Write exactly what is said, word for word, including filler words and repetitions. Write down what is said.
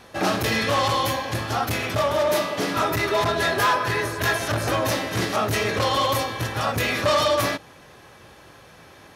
Amigo, amigo, amigo de la tristeza soy. Amigo, amigo.